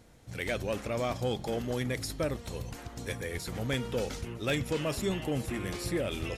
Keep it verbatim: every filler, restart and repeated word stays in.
Entregado al trabajo como inexperto. Desde ese momento, la información confidencial lo